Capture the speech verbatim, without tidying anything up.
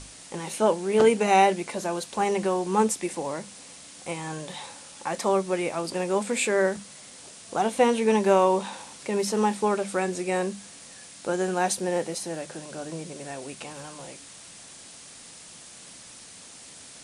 And I felt really bad because I was planning to go months before, and I told everybody I was going to go for sure. A lot of fans are going to go. It's going to be some of my Florida friends again. But then last minute they said I couldn't go. They needed me that weekend, and I'm like,